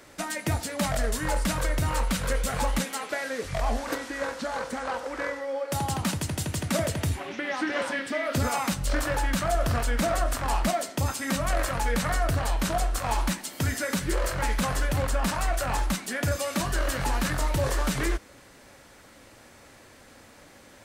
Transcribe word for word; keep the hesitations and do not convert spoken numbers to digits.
I got you on the real stamina. They press up in her belly. I who the danger, tell her who the roller. Hey, me and this in teacher. She did the murder, the murder. Hey, party rider, the herder, fucker. Please excuse me, cause it was a harder. You never know the difference, you know what I mean?